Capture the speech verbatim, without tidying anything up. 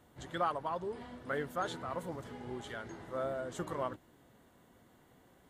كده على بعضه ما ينفعش تعرفه وما تحبهوش يعني. فشكرا على